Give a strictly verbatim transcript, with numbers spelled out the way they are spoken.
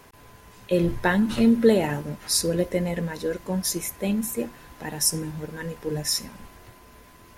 El pan empleado suele tener mayor consistencia para su mejor manipulación.